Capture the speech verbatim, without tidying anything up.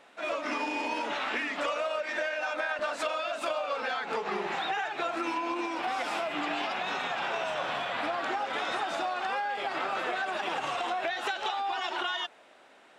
I colori della meta sono solo bianco-blu.